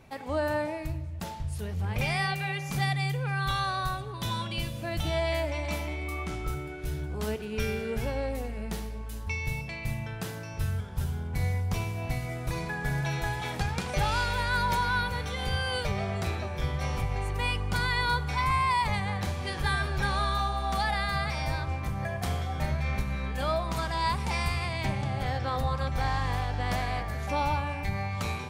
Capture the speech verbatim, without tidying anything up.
That word, so if I ever said it wrong, won't you forget what you heard? All I wanna do is make my own path, 'cause I know what I am, know what I have. I wanna buy back the farm,